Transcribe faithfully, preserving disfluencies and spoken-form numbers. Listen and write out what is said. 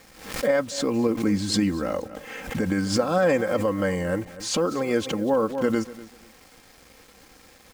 Absolutely zero. The design of a man certainly is to work. The